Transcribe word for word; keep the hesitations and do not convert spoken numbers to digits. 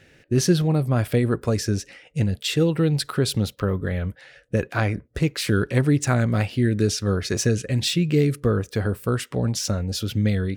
This is one of my favorite places in a children's Christmas program that I picture every time I hear this verse. It says, "And she gave birth to her firstborn son." This was Mary.